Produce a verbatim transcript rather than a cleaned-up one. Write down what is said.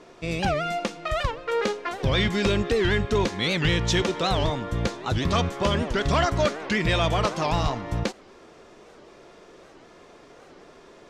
బైబిలంటే ఏంటో మేమే చెబుతాం, అది తప్పంటే తొడగొట్టి నిలబడతాం.